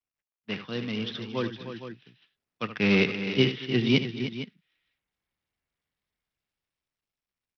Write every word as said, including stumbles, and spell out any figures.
dejó de medir sus golpes, porque es, es bien, es bien